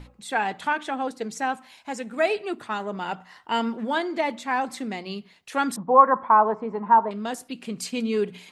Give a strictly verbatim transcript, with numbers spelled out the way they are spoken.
uh, talk show host himself, has a great new column up, um, One Dead Child Too Many, Trump's border policies and how they must be continued